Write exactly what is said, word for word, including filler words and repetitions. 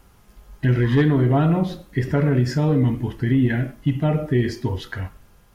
El relleno de vanos está realizado en mampostería y parte es tosca.